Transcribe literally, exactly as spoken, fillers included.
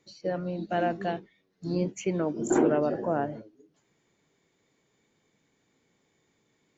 gushyiramo imbaraga nyinshi ni ugusura abarwayi